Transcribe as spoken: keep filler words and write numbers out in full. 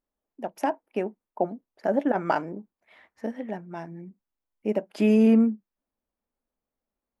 Đọc sách, kiểu, cũng sở thích lành mạnh, sở thích lành mạnh, đi tập gym.